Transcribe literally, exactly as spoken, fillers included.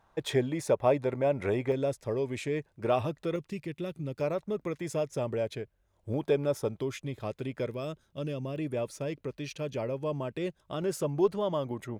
છેલ્લી સફાઈ દરમિયાન રહી ગયેલા સ્થળો વિશે ગ્રાહક તરફથી કેટલાક નકારાત્મક પ્રતિસાદ સાંભળ્યા છે. હું તેમના સંતોષની ખાતરી કરવા અને અમારી વ્યાવસાયિક પ્રતિષ્ઠા જાળવવા માટે આને સંબોધવા માંગુ છું.